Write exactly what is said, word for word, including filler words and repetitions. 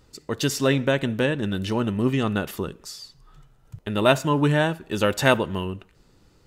or just laying back in bed and enjoying a movie on Netflix. And the last mode we have is our tablet mode.